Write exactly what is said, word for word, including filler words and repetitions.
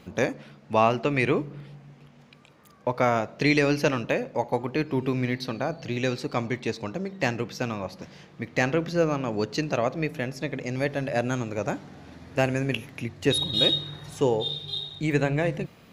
అంటే వాళ్ళతో మీరు ఒక త్రీ లెవెల్స్ అని ఉంటాయి, ఒక్కొక్కటి టూ టూ మినిట్స్ ఉంటాయి. ఆ త్రీ లెవెల్స్ కంప్లీట్ చేసుకుంటే మీకు టెన్ రూపీస్ అనేది వస్తాయి. మీకు టెన్ రూపీస్ అన్న వచ్చిన తర్వాత మీ ఫ్రెండ్స్ని ఇక్కడ ఇన్వైట్ అండ్ ఎర్న్ అని ఉంది కదా, దాని మీద మీరు క్లిక్ చేసుకోండి. సో ఈ విధంగా అయితే